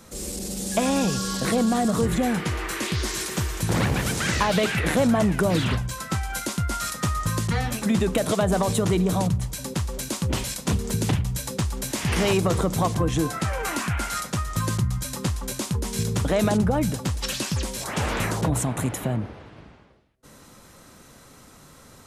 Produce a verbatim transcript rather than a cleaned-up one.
Hey, Rayman revient. Avec Rayman Gold. Plus de quatre-vingts aventures délirantes. Créez votre propre jeu. Rayman Gold. Concentré de fun.